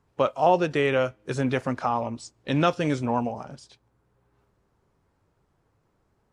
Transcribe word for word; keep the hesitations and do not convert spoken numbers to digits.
but all the data is in different columns and nothing is normalized.